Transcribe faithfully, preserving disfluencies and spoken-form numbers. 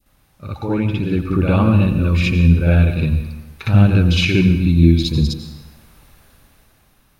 According to the predominant notion in the Vatican, condoms shouldn't be used in